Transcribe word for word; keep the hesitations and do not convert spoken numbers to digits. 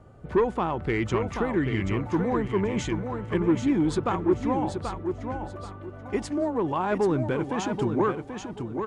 Profile page on Trader Union for more information and reviews about withdrawals. It's more reliable and beneficial to work